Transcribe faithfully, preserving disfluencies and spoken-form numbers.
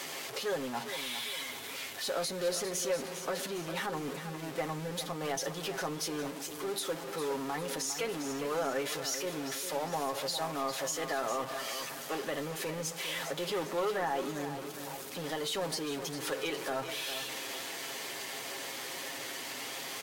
beklædninger. Så, og som jeg selv siger, også fordi vi har nogle, har nogle, der er nogle mønstre med os, og de kan komme til udtryk på mange forskellige måder, og i forskellige former og faconer og facetter, og, og hvad der nu findes. Og det kan jo både være i, i relation til dine forældre,